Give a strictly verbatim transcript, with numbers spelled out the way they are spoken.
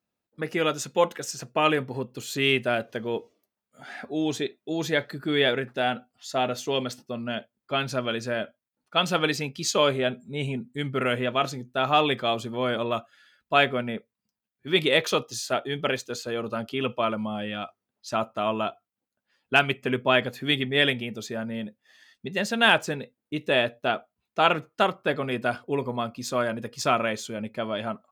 mekin ollaan tässä podcastissa paljon puhuttu siitä, että kun uusi, uusia kykyjä yritetään saada Suomesta tuonne kansainväliseen, kansainvälisiin kisoihin ja niihin ympyröihin, ja varsinkin tämä hallikausi voi olla paikoin niin hyvinkin eksoottisessa ympäristössä joudutaan kilpailemaan, ja saattaa olla lämmittelypaikat hyvinkin mielenkiintoisia, niin miten sä näet sen itse, että tar- tarvitseeko niitä ulkomaan kisoja, niitä kisareissuja, niin käydä ihan